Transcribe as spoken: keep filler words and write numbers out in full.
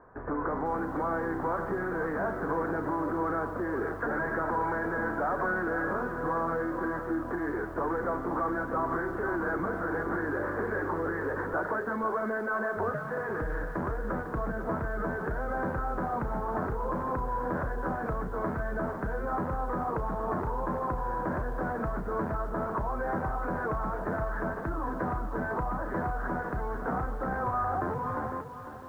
Сука, вон из моей квартиры, я сегодня буду на стиле. Цены, как у меня забыли. Раз, два и три, четыре. Что вы там, сука, мне запретили? Мы же не пили и не курили. Так почему вы меня не пустили? Вы законы заневели меня домой. Этой ночью меня сильно забрало. Этой ночью на законе наплевать. Я хочу танцевать, я хочу танцевать.